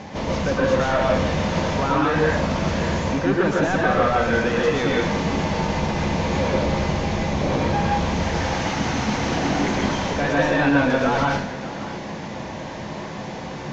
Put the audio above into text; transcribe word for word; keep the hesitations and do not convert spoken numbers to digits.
Fish trout, flounder, and group and snapper are out there today too. Guys, I stand on the dock.